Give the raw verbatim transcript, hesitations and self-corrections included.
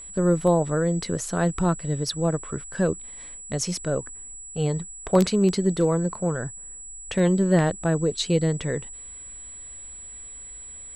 the revolver into a side pocket of his waterproof coat as he spoke, and, pointing me to the door in the corner, turned to that by which he had entered.